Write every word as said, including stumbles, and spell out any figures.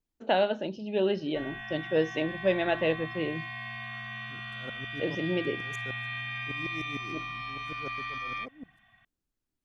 gostava bastante de biologia, né? Então, tipo, eu sempre foi minha matéria preferida. Caramba, que Eu sempre me dei. interessante. E você já foi trabalhando?